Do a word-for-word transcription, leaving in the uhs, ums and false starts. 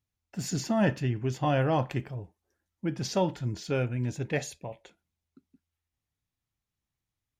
The society was hierarchical, with the Sultan serving as a despot.